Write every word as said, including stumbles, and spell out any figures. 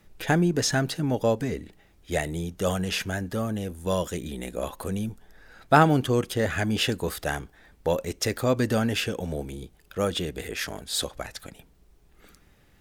کمی به سمت مقابل یعنی دانشمندان واقعی نگاه کنیم و همونطور که همیشه گفتم با اتکا به دانش عمومی راجع بهشون صحبت کنیم.